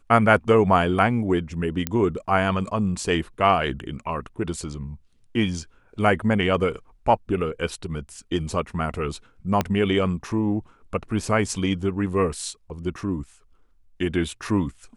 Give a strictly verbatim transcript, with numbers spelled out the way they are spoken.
and that though my language may be good, I am an unsafe guide in art criticism, is, like many other popular estimates in such matters, not merely untrue, but precisely the reverse of the truth. It is truth